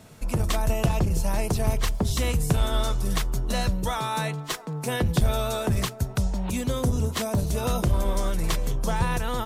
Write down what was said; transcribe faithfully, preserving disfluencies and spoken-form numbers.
Thinking about it, I get sidetracked. Shake something, left, right, control it. You know who to call if you're horny. Right on.